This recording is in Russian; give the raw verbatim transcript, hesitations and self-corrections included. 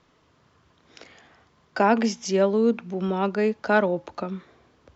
как сделают бумагой коробка